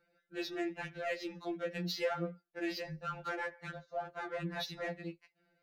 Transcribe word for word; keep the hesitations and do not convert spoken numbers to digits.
L'esmentat règim competencial presenta un caràcter fortament asimètric.